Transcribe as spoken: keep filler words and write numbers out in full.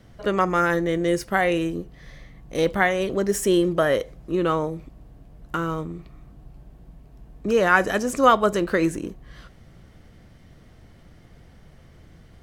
in my mind, and it's probably it probably ain't what it seemed, but you know, um, yeah, I, I just knew I wasn't crazy.